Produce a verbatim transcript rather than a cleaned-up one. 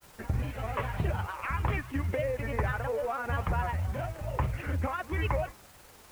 I miss you, baby. I don't wanna fight. Cause we go